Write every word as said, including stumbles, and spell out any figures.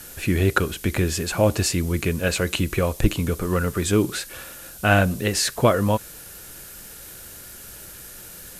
a few hiccups because it's hard to see Wigan, uh, sorry, Q P R picking up a run of results. Um, it's quite remarkable.